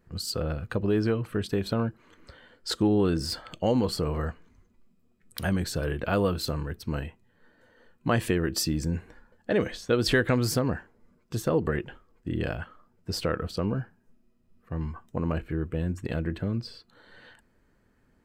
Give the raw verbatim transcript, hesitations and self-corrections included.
It was uh, a couple days ago, first day of summer. School is almost over. I'm excited. I love summer. It's my my favorite season. Anyways, that was Here Comes the Summer, to celebrate the uh, the start of summer from one of my favorite bands, The Undertones.